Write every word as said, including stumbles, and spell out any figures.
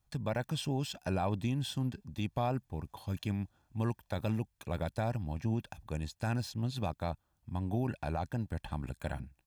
تہٕ برعکس اوس علاؤالدین سُنٛد دیپال پورٕک حٲکِم ملک تغلق لگاتار موجوٗد افغانستانس منٛز واقع منگول علاقن پٮ۪ٹھ حملہٕ کران۔